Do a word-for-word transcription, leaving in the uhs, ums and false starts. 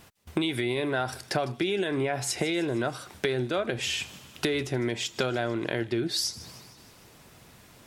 Ní bhíon ach tá bílan yes héileanach béal dorais, déad him is dul ann ar dús.